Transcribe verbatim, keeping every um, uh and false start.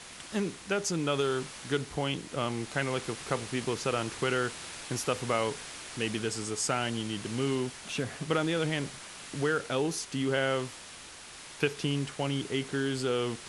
And that's another good point, um, kind of like a couple people have said on Twitter and stuff about maybe this is a sign you need to move. Sure. But on the other hand, where else do you have fifteen, twenty acres of